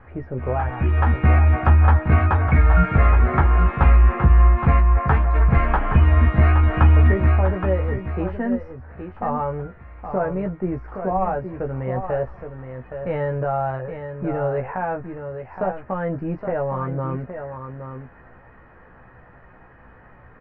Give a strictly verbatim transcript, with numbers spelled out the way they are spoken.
piece of glass. A big part of it is patience. Um, So I made these claws for the mantis, and uh, you know they have such fine detail on them.